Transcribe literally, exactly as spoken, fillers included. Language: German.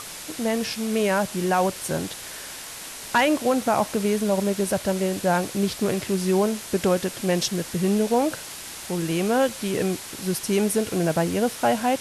Menschen mehr, die laut sind. Ein Grund war auch gewesen, warum wir gesagt haben, wir sagen, nicht nur Inklusion bedeutet Menschen mit Behinderung, Probleme, die im System sind und in der Barrierefreiheit,